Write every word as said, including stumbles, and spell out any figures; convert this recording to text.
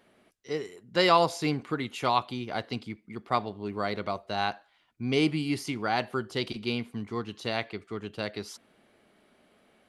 It, they all seem pretty chalky. I think you, you're probably right about that. Maybe you see Radford take a game from Georgia Tech if Georgia Tech is